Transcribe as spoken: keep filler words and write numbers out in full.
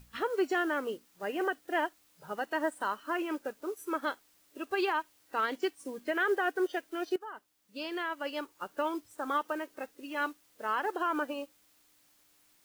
अहं विजानामि, वयमत्र भवतः साहाय्यं कर्तुं स्मः। कृपया काञ्चित् सूचनां दातुं शक्नोषि वा, येन वयम् अकौण्ट् समापनप्रक्रियां प्रारभामहे?